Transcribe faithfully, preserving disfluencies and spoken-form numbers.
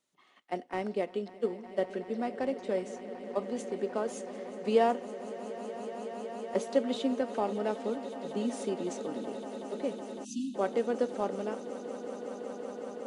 And I'm getting two, that will be my correct choice. Obviously, because we are establishing the formula for these series only. Okay, see whatever the formula